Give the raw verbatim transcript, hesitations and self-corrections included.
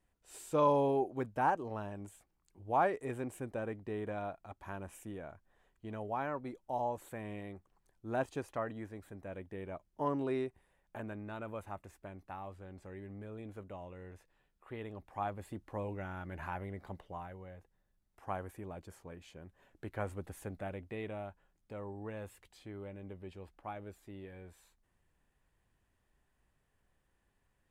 So with that lens, why isn't synthetic data a panacea? You know, why aren't we all saying, let's just start using synthetic data only, and then none of us have to spend thousands or even millions of dollars creating a privacy program and having to comply with privacy legislation? Because with the synthetic data, the risk to an individual's privacy is